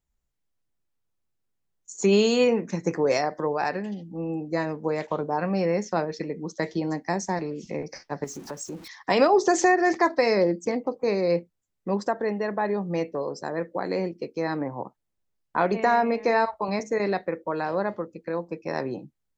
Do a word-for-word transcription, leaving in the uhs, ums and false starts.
Sí, fíjate que voy a probar, mm, ya voy a acordarme de eso, a ver si le gusta aquí en la casa el, el cafecito así. A mí me gusta hacer el café, siento que me gusta aprender varios métodos, a ver cuál es el que queda mejor. Ahorita me he Eh, quedado con este de la percoladora porque creo que queda bien.